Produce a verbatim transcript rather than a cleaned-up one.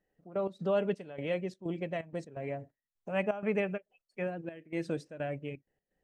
पूरा उस दौर पे चला गया कि स्कूल के टाइम पे चला गया। तो मैं काफ़ी देर तक उसके साथ बैठ के सोचता रहा कि